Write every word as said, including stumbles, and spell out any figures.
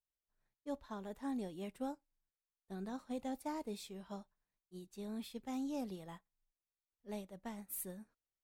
又跑了趟柳叶庄。等到回到家的时候，已经是半夜里了，累得半死。